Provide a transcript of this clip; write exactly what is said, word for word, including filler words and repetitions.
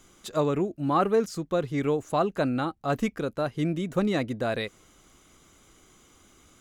ಅವರು Marvel super hero ಫಾಲ್ಕನ್‌ನ ಅಧಿಕೃತ ಹಿಂದಿ ಧ್ವನಿಯಾಗಿದ್ದಾರೆ.